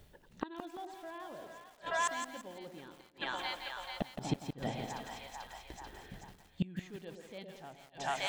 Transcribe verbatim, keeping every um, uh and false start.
And I was lost for hours. Send the ball of yarn. You should have sent us.